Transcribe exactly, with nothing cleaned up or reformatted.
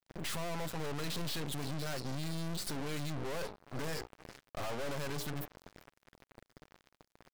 trauma from relationships where you got used to where you want that. I went ahead and